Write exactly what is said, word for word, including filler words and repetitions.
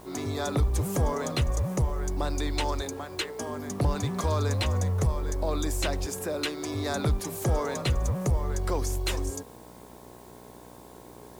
Me, I look too foreign. Monday morning, money calling. All this psych just telling me I look too foreign. Ghost.